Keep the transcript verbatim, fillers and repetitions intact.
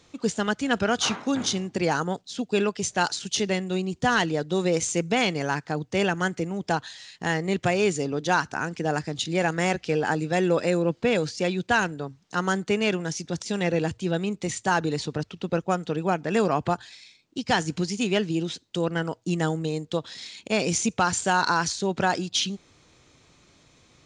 Questa mattina però ci concentriamo su quello che sta succedendo in Italia, dove sebbene la cautela mantenuta eh, nel paese, elogiata anche dalla cancelliera Merkel a livello europeo, stia aiutando a mantenere una situazione relativamente stabile, soprattutto per quanto riguarda l'Europa, i casi positivi al virus tornano in aumento e, e si passa a sopra i cinque